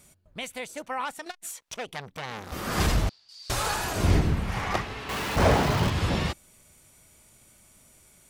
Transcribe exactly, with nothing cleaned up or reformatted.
Mister Super Awesomeness, take him down.